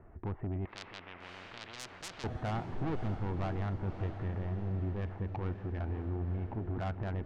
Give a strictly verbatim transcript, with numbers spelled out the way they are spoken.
posibilitatea de voluntariat, opta fie pentru o variantă pe teren în diverse colțuri ale lumii cu durate ale